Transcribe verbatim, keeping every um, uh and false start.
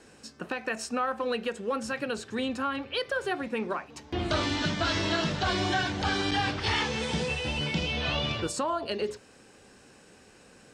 The fact that Snarf only gets one second of screen time, it does everything right. Thunder, thunder, thunder, thunder, the song and its